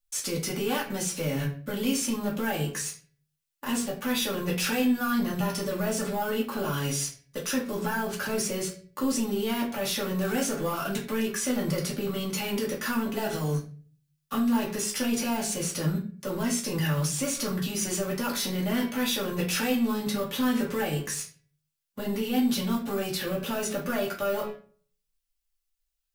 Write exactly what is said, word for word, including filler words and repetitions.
steer to the atmosphere, releasing the brakes. As the pressure in the train line and that of the reservoir equalize, the triple valve closes, causing the air pressure in the reservoir and brake cylinder to be maintained at the current level. Unlike the straight air system, the Westinghouse system uses a reduction in air pressure in the train line to apply the brakes. When the engine operator applies the brake by op